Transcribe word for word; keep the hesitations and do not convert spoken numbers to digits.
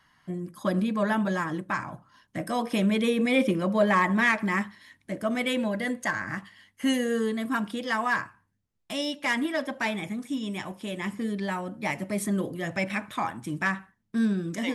เป็นคนที่โบราณโบราณหรือเปล่าแต่ก็โอเคไม่ได้ไม่ได้ถึงกับโบราณมากนะแต่ก็ไม่ได้โมเดิร์นจ๋าคือในความคิดแล้วอ่ะไอการที่เราจะไปไหนทั้งทีเนี่ยโอเคนะคือเราอยากจะไปสนุกอยากไปพักผ่อนจริงป่ะอืมก็คือ